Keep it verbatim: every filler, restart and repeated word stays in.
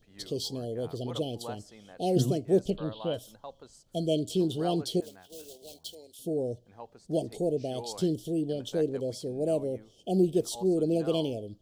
case scenario, right? Because I'm a Giants fan. I always think we're picking fifth, and then teams one, two, one, two, and four want quarterbacks. Team three won't trade with us or whatever, and we get screwed, and we don't get any of them.